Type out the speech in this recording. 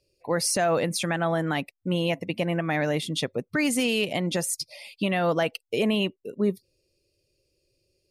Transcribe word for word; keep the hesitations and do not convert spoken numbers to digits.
were so instrumental in like me at the beginning of my relationship with Breezy, and just, you know, like any, we've